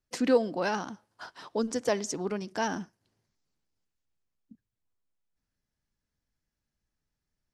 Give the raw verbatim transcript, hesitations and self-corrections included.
두려운 거야. 언제 잘릴지 모르니까.